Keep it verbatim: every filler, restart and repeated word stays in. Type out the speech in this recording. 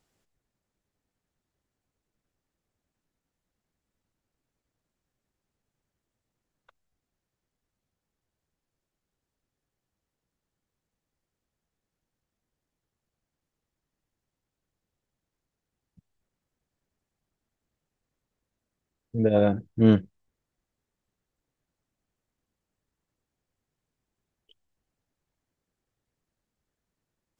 ده مم.